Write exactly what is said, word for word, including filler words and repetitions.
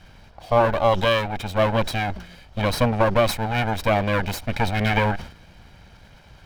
hard all day, which is why we went to, you know, some of our best relievers down there, just because we knew they were